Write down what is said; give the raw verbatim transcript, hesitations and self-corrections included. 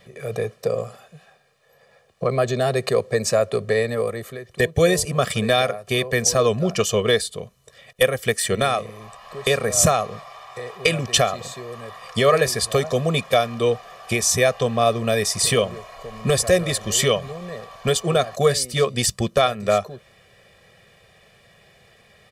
Ho detto, puedo imaginar que he pensado bene o refletido. Te puedes imaginar que he pensado mucho sobre esto. He reflexionado, he rezado, he luchado. Y ahora les estoy comunicando que se ha tomado una decisión. No está en discusión. No es una cuestión disputanda.